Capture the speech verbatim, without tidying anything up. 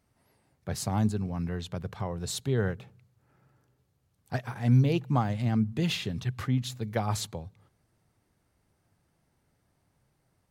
by signs and wonders, by the power of the Spirit. I, I make my ambition to preach the gospel